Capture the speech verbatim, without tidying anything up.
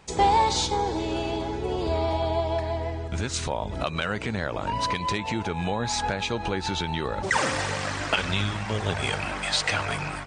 Especially in the air. This fall, American Airlines can take you to more special places in Europe. A new millennium is coming.